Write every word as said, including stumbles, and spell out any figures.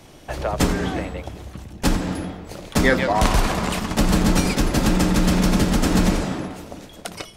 Last operator standing. Yep. Yep.